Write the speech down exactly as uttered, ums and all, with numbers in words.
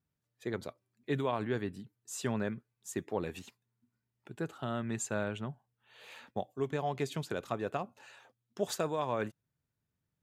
C'est comme ça. Édouard lui avait dit, si on aime, c'est pour la vie. Peut-être un message, non ? Bon, l'opéra en question, c'est la Traviata. Pour savoir... Euh,